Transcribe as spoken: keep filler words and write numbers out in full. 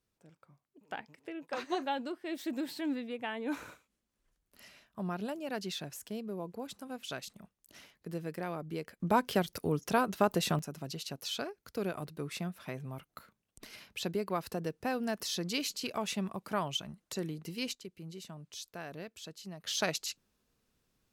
Tylko. Tak, tylko pogaduchy przy dłuższym wybieganiu. O Marlenie Radziszewskiej było głośno we wrześniu, gdy wygrała bieg Backyard Ultra dwa tysiące dwudziesty trzeci, który odbył się w Heidmork. Przebiegła wtedy pełne trzydzieści osiem okrążeń, czyli dwieście pięćdziesiąt cztery przecinek sześć